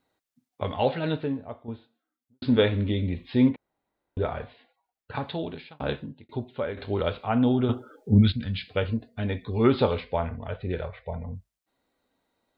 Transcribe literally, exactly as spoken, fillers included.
Beim Aufladen des Akkus müssen wir hingegen die Zink als Kathode schalten, die Kupferelektrode als Anode und müssen entsprechend eine größere Spannung als die Leerlaufspannung